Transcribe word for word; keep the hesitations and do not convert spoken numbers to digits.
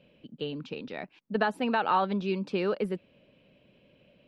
game changer. The best thing about Olive and June too is it's